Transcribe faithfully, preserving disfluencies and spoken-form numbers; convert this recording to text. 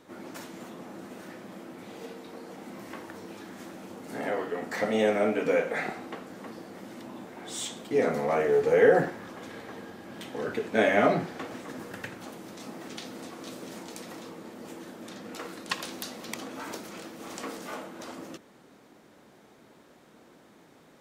Now we're going to come in under that skin layer there, work it down.